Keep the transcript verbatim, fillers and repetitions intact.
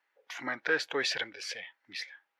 В момента е сто и седемдесет, мисля.